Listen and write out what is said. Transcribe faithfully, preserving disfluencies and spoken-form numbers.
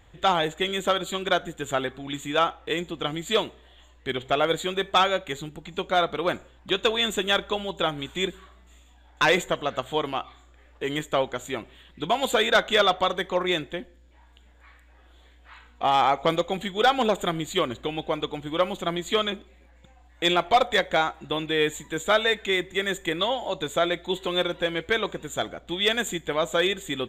ventaja es que en esa versión gratis te sale publicidad en tu transmisión, pero está la versión de paga que es un poquito cara. Pero bueno, yo te voy a enseñar cómo transmitir a esta plataforma en esta ocasión. Nos vamos a ir aquí a la parte corriente. Ah, cuando configuramos las transmisiones, como cuando configuramos transmisiones, en la parte acá, donde si te sale que tienes que no, o te sale Custom R T M P, lo que te salga. Tú vienes y te vas a ir, si lo